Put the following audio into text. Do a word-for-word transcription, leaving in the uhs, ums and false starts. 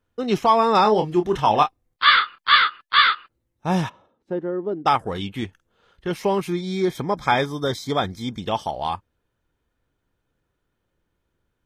等你刷完碗我们就不吵了。哎呀，在这儿问大伙儿一句，这双十一什么牌子的洗碗机比较好啊？